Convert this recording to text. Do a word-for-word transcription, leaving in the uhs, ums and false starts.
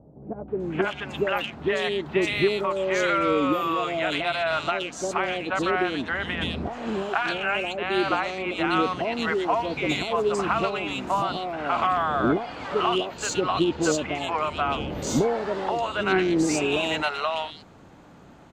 Captain, Captain Blackjack Dave Cordero, yada yada, last Pirates of the Caribbean. And right now, I'll be down in Roppongi for some Halloween fun. Lots and lots of people about. More than I've seen in a long